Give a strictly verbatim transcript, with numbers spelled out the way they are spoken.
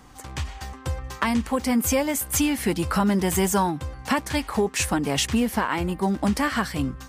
Ein potenzielles Ziel für die kommende Saison: Patrick Hopsch von der Spielvereinigung Unterhaching.